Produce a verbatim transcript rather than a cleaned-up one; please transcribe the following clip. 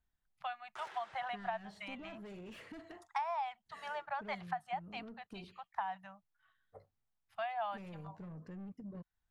Foi muito bom ter lembrado ah, dele. Tudo a ver. É, tu me lembrou pronto, dele, fazia tempo okay. que eu tinha escutado. Foi ótimo. É, pronto, é muito bom.